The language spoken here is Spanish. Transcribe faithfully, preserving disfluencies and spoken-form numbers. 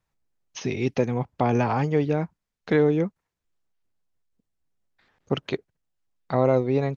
Sí, tenemos para el año ya, creo yo, porque ahora vienen